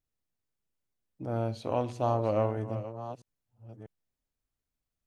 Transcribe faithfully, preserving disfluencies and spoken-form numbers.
ده سؤال صعب أوي ده.